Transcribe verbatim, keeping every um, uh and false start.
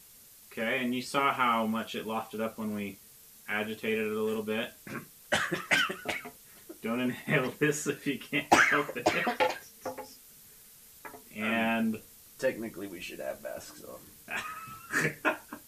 Okay, and you saw how much it lofted up when we agitated it a little bit. Don't inhale this if you can't help it. And... Um, technically we should have masks on.